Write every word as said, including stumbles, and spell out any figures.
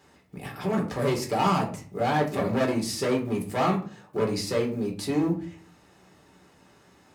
I mean, I want to praise God, right, from what he saved me from, what he saved me to.